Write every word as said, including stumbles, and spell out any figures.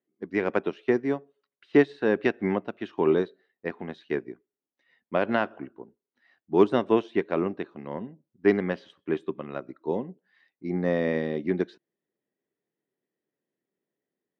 Επειδή αγαπάτε το σχέδιο, ποιες, ποια τμήματα, ποιες σχολές έχουν σχέδιο. Μαρίνα, άκου λοιπόν. Μπορείς να δώσεις για καλών τεχνών, δεν είναι μέσα στο πλαίσιο των πανελλαδικών, είναι, γίνονται